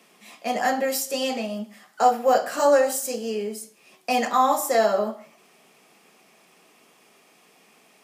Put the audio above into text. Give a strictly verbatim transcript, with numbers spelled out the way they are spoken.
and understanding of what colors to use, and also